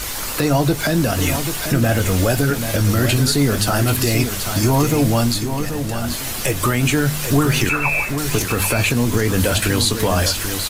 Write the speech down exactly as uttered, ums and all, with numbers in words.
They all depend on you. No matter the weather, emergency, or time of day, you're the ones who get it done. At Grainger, we're here with professional-grade industrial supplies.